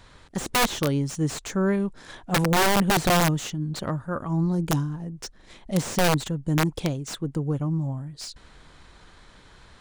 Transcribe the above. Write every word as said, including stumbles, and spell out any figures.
Especially is this true of one whose emotions are her only guides, as seems to have been the case with the widow Morris.